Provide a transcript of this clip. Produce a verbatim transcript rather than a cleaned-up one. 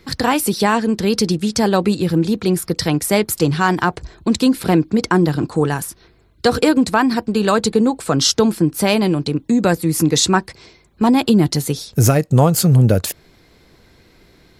Nach dreißig Jahren drehte die Vita-Lobby ihrem Lieblingsgetränk selbst den Hahn ab und ging fremd mit anderen Colas. Doch irgendwann hatten die Leute genug von stumpfen Zähnen und dem übersüßen Geschmack. Man erinnerte sich. Seit neunzehnhundert